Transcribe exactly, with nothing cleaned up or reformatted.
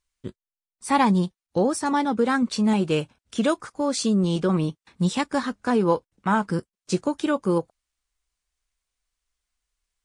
さらに、王様のブランチ内で記録更新に挑み、にひゃくはちかいをマーク、自己記録を